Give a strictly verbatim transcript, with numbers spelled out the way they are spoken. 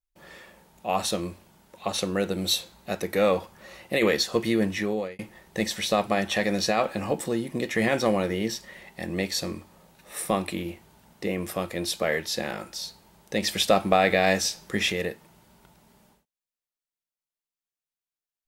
awesome, awesome rhythms at the go. Anyways, hope you enjoy. Thanks for stopping by and checking this out, and hopefully you can get your hands on one of these and make some funky Dame Funk inspired sounds. Thanks for stopping by, guys. Appreciate it.